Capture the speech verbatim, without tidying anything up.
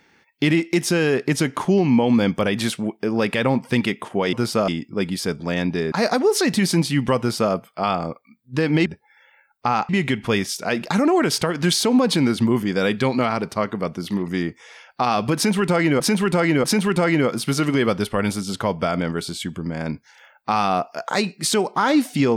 It it's a it's a cool moment, but I just like I don't think it quite this up like you said landed. I, I will say too, since you brought this up, uh, that maybe uh be a good place. I I don't know where to start. There's so much in this movie that I don't know how to talk about this movie. Uh, but since we're talking about since we're talking about since we're talking about specifically about this part, and since it's called Batman versus Superman, uh, I so I feel